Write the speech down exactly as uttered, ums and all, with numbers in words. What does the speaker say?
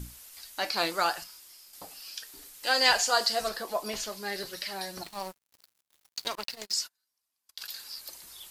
Okay, right. Going outside to have a look at what mess I've made of the car and the whole. Got my keys.